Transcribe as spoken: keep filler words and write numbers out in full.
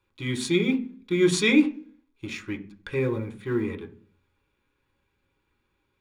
"Do you see? Do you see?" he shrieked, pale and infuriated.